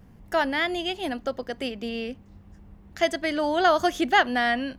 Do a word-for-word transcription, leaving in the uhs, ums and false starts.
ก่อนหน้านี้ก็เห็นทำตัวปกติดีใครจะไปรู้เราว่าเขาคิดแบบนั้น